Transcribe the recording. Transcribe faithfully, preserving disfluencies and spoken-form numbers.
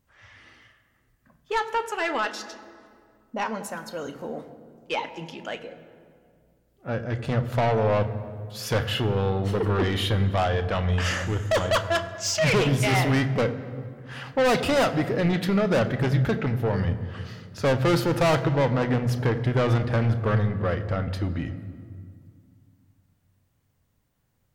Yep, that's what I watched. That one sounds really cool. Yeah, I think you'd like it. I, I can't follow up sexual liberation via dummy with my sure this week, but well, I can't, because, and you two know that because you picked them for me. So first we'll talk about Megan's pick, twenty ten's Burning Bright on Tubi.